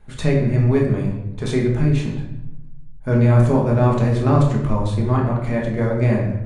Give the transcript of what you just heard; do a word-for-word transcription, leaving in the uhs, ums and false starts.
have taken him with me to see the patient, only I thought that after his last repulse he might not care to go again.